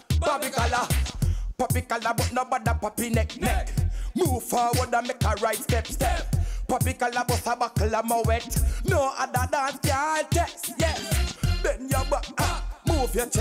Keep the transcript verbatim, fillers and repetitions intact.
Bobby collar, poppy collar, but no bother poppy neck neck. Move forward and make a right step step. Poppy collar, but a buckle of my wet. No other dance can test, yes. Bend your back, ah, move your chest.